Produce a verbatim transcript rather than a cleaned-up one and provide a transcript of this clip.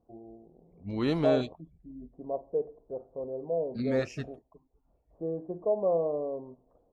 ou Oui, c'est pas un mais, truc qui, qui m'affecte personnellement, ou bien mais je c'est, trouve que c'est c'est comme un,